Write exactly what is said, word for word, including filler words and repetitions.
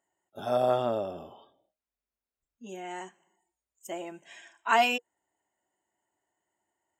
Oh. Yeah. Same. I